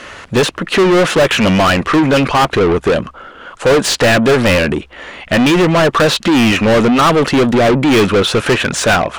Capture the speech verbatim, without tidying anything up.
This peculiar reflection of mine proved unpopular with them, for it stabbed their vanity, and neither my prestige nor the novelty of the ideas was sufficient salve.